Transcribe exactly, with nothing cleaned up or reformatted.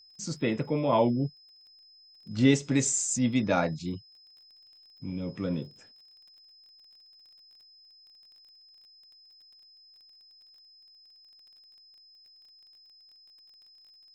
sustenta como algo de expressividade no planeta.